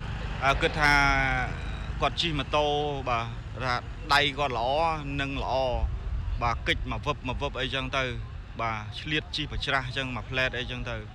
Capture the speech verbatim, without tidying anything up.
cứ tha còn chi mà tô bà ra đây còn ló nâng lọ bà kịch mà vấp mà vấp ấy chẳng từ bà liệt chi phải ra chẳng mà plate ấy chẳng từ